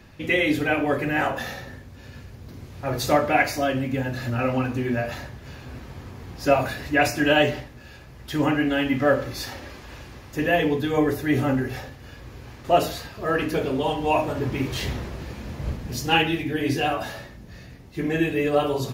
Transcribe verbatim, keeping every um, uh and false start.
Days without working out, I would start backsliding again, and I don't want to do that. So yesterday, two hundred ninety burpees. Today we'll do over three hundred. Plus, already took a long walk on the beach. It's ninety degrees out. Humidity levels